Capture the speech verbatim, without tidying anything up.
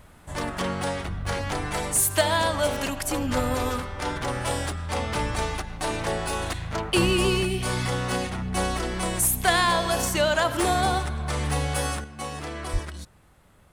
Стало вдруг темно, и стало все равно.